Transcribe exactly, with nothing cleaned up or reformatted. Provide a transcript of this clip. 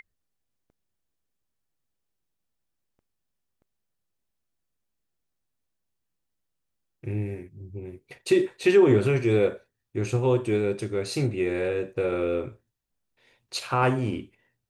嗯嗯嗯，其实其实我有时候觉得，有时候觉得这个性别的差异，